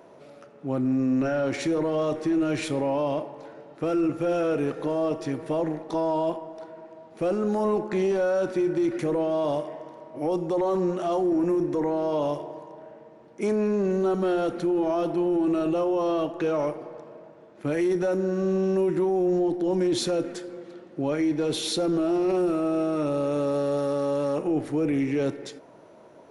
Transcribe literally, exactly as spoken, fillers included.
والناشرات نشرا فالفارقات فرقا فالملقيات ذكرا عذرا أو نذرا إنما توعدون لواقع فإذا النجوم طمست وإذا السماء فرجت